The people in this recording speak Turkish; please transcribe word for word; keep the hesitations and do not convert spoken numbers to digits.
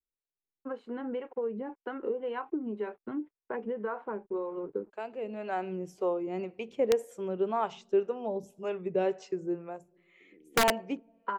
Başından beri koyacaktım. Öyle yapmayacaktım. Belki de daha farklı olurdu. Kanka en önemlisi o. Yani bir kere sınırını aştırdın mı o sınır bir daha çizilmez. Sen bir